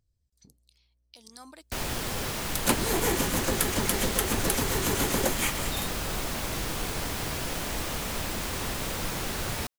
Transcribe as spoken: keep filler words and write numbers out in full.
El nombre que...